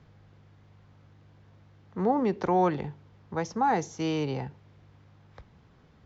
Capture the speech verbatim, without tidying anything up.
муми тролли восьмая серия